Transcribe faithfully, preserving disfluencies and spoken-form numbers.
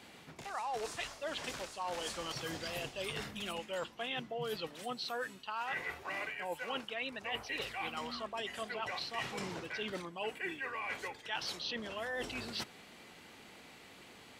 They're all, there's people that's always going to do that. They, you know, they're fanboys of one certain type, you know, of one game, and that's it. You know, if somebody comes out with something that's even remotely got some similarities and stuff,